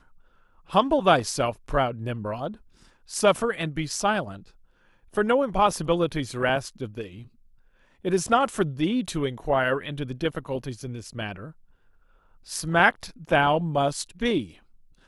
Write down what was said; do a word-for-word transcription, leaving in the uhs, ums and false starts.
Humble thyself, proud Nimrod, suffer and be silent, for no impossibilities are asked of thee. It is not for thee to inquire into the difficulties in this matter. Smacked thou must be.